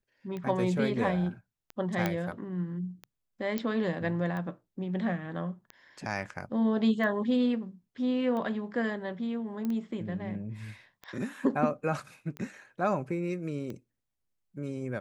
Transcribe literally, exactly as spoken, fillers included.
มีคน่าจะอมมูนิตี้ช่วยเหลือไทยคนไทยเยอะใช่ครับอืมจะได้ช่วยเหลือกันเวลาแบบมีปัญหาเนาะใช่ครับโอ้ดีจังพี่พี่อายุเกินนะพี่คงไม่มีสิทอืธิ์แล้วแหละ มแล้วแล้วแล้วของพี่นี่มีมีแบ